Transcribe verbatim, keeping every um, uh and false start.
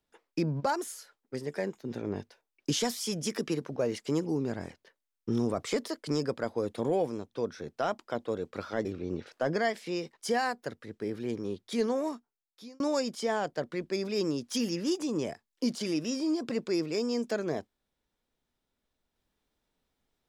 И бамс! Возникает интернет. И сейчас все дико перепугались, книга умирает. Ну, вообще-то книга проходит ровно тот же этап, который проходили фотографии, театр при появлении кино, кино и театр при появлении телевидения и телевидение при появлении интернета.